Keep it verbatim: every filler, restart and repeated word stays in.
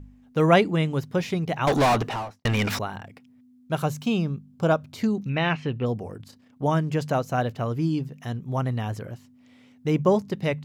The right wing was pushing to outlaw the Palestinian flag. Mechazkim put up two massive billboards, one just outside of Tel Aviv and one in Nazareth. They both depict